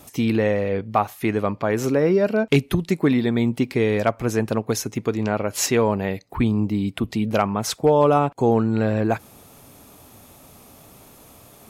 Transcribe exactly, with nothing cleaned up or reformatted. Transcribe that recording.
stile Buffy the Vampire Slayer, e tutti quegli elementi che rappresentano questo tipo di narrazione, quindi tutti i dramma a scuola con la